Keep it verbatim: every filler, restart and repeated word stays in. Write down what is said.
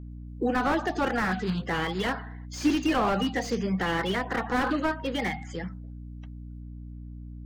Una volta tornato in Italia, si ritirò a vita sedentaria tra Padova e Venezia.